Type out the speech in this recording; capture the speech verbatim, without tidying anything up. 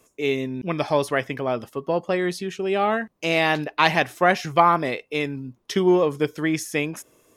in one of the halls where I think a lot of the football players usually are. And I had fresh vomit in two of the three sinks